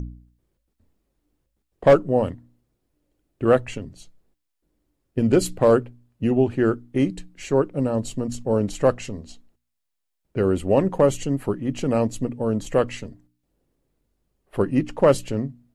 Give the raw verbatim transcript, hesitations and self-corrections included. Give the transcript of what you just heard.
Part one. Directions. In this part, you will hear eight short announcements or instructions. There is one question for each announcement or instruction. For each question,